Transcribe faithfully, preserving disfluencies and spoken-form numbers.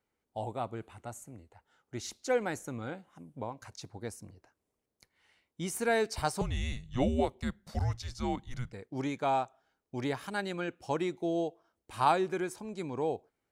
억압을 받았습니다. 우리 십 절 말씀을 한번 같이 보겠습니다. 이스라엘 자손이 여호와께 부르짖어 이르되 우리가 우리 하나님을 버리고 바알들을 섬김으로